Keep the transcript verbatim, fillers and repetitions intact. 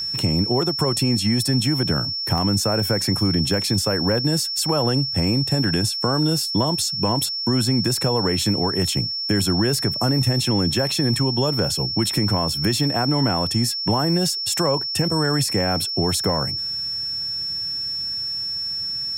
or the proteins used in Juvederm. Common side effects include injection site redness, swelling, pain, tenderness, firmness, lumps, bumps, bruising, discoloration, or itching. There's a risk of unintentional injection into a blood vessel, which can cause vision abnormalities, blindness, stroke, temporary scabs, or scarring.